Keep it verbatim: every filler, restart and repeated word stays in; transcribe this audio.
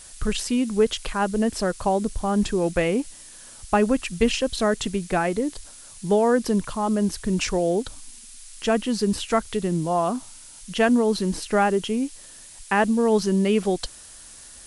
proceed which cabinets are called upon to obey, by which bishops are to be guided, lords and commons controlled, judges instructed in law, generals in strategy, admirals in naval t-